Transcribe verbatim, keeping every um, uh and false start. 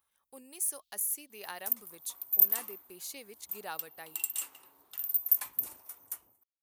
ਉੱਨੀ ਸੌ ਅੱਸੀ ਦੇ ਅਰੰਭ ਵਿੱਚ ਉਨ੍ਹਾਂ ਦੇ ਪੇਸ਼ੇ ਵਿੱਚ ਗਿਰਾਵਟ ਆਈ।